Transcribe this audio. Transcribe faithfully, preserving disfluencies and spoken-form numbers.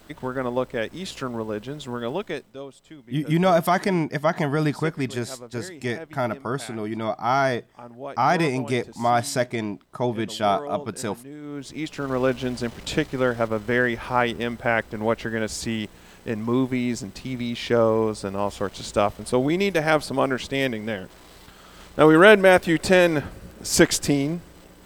we're going to look at Eastern religions. We're going to look at those two. You, you know, if I can, if I can really quickly just just get kind of personal, you know, I I didn't get my second COVID shot up until news. Eastern religions in particular have a very high impact in what you're going to see in movies and T V shows and all sorts of stuff. And so we need to have some understanding there. Now we read Matthew ten sixteen.